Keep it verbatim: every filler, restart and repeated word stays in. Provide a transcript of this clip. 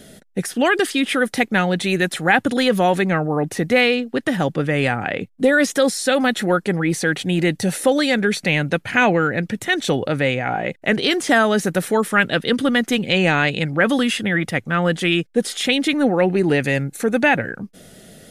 Explore the future of technology that's rapidly evolving our world today with the help of A I. There is still so much work and research needed to fully understand the power and potential of A I, and Intel is at the forefront of implementing A I in revolutionary technology that's changing the world we live in for the better.